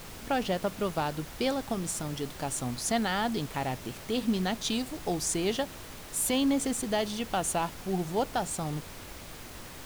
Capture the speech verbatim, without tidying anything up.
Projeto aprovado pela Comissão de Educação do Senado em caráter terminativo, ou seja, sem necessidade de passar por votação no